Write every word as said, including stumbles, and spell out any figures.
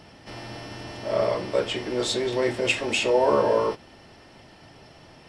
Um, but you can just easily fish from shore or